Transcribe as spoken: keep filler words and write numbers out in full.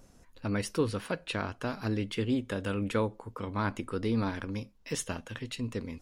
La maestosa facciata, alleggerita dal gioco cromatico dei marmi, è stata recentemente